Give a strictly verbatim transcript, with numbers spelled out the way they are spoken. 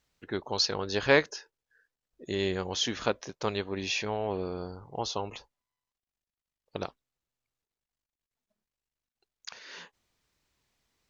quelques conseils en direct et on suivra ton évolution euh, ensemble. Voilà.